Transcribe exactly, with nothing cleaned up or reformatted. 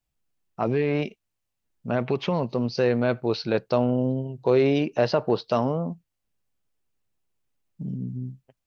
अभी मैं पूछूं तुमसे, मैं पूछ लेता हूँ कोई ऐसा पूछता हूँ। हम्म,